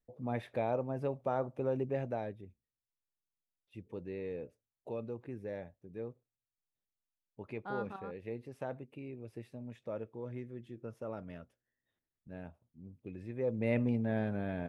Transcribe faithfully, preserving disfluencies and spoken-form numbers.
pouco mais caro, mas eu pago pela liberdade de poder, quando eu quiser, entendeu? Porque, poxa, Aham. a gente sabe que vocês têm um histórico horrível de cancelamento, né? Inclusive é meme na,